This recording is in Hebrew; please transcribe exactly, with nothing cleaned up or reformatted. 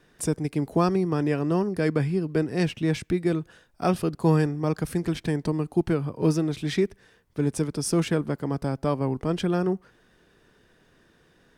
צטניקים קוואמי, מאני ארנון, גיא בהיר, בן אש, ליה שפיגל, אלפרד כהן, מלכה פינקלשטיין, תומר קופר, האוזן השלישית, ולצוות הסושיאל והקמת האתר והאולפן שלנו.